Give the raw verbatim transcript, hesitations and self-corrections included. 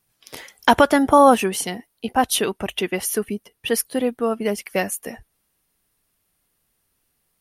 "A potem położył się i patrzył uporczywie w sufit, przez który było widać gwiazdy."